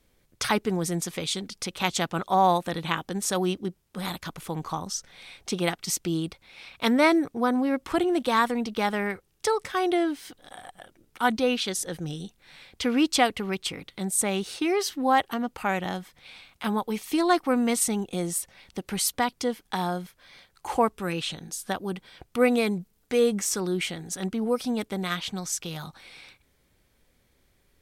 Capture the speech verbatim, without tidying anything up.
typing was insufficient to catch up on all that had happened. So we, we had a couple phone calls to get up to speed. And then when we were putting the gathering together, still kind of uh, audacious of me to reach out to Richard and say, here's what I'm a part of. And what we feel like we're missing is the perspective of corporations that would bring in big solutions and be working at the national scale.